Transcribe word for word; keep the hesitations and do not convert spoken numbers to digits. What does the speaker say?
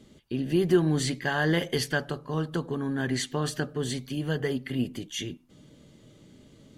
Il video musicale è stato accolto con una risposta positiva dai critici.